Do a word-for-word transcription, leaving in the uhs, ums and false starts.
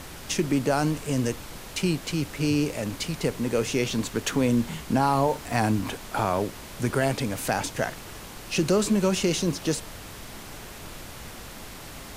should be done in the T T P and T T I P negotiations between now and uh, the granting of fast track? Should those negotiations just